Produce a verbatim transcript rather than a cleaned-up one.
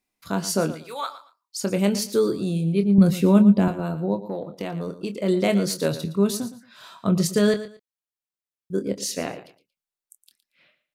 fra solgt jord. Så ved hans død i nitten fjorten, der var Vorgård dermed et af landets største godser. Om det stadig ved jeg desværre ikke.